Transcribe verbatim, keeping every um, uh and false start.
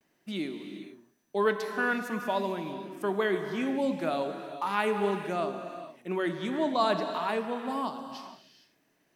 you, or return from following you. For where you will go, I will go, and where you will lodge, I will lodge.